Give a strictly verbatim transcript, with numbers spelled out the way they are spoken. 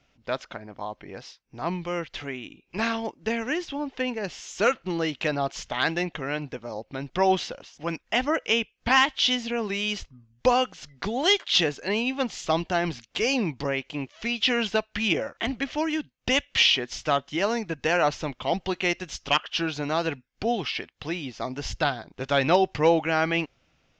That's kind of obvious. Number three. Now, there is one thing I certainly cannot stand in current development process. Whenever a patch is released, bugs, glitches, and even sometimes game-breaking features appear. And before you dipshits start yelling that there are some complicated structures and other bullshit, please understand that I know programming